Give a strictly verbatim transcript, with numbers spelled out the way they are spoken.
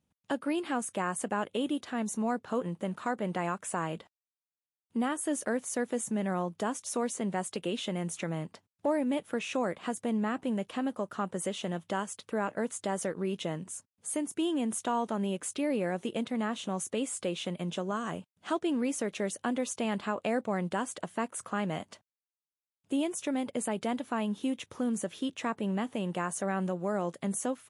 A greenhouse gas about eighty times more potent than carbon dioxide. NASA's Earth Surface Mineral Dust Source Investigation Instrument, or EMIT for short, has been mapping the chemical composition of dust throughout Earth's desert regions since being installed on the exterior of the International Space Station in July, helping researchers understand how airborne dust affects climate. The instrument is identifying huge plumes of heat-trapping methane gas around the world and so far